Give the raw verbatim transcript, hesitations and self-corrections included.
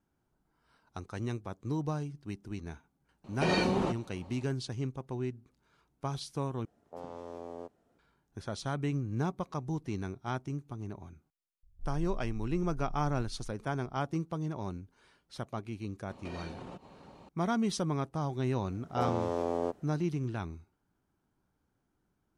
Ang kanyang patnubay, tuwi-tuwi na. Narito yung kaibigan sa Himpapawid, Pastor, nagsasabing napakabuti ng ating Panginoon. Tayo ay muling mag-aaral sa salita ng ating Panginoon sa pagiging katiwala. Marami sa mga tao ngayon ang nalilinglang.